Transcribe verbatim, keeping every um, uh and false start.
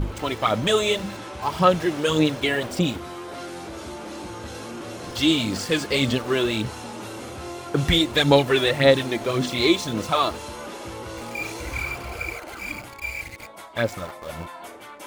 twenty-five million, one hundred million guaranteed. Jeez, his agent really beat them over the head in negotiations, huh? That's not funny.